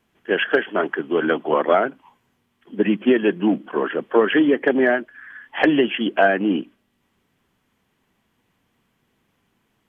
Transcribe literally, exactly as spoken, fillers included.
پێشکەشمان کردووە لە گۆڕان بریتیە لە دوو پرۆژە. پرۆژەی یەکەمیان حلێکی ئانی